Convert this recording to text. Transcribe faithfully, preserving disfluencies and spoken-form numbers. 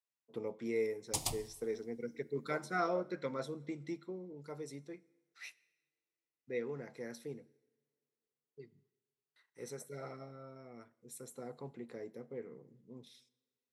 tú no piensas, te estresas, mientras que tú cansado te tomas un tintico, un cafecito y de una, quedas fino. Sí. Esa está, esta está complicadita, pero uf.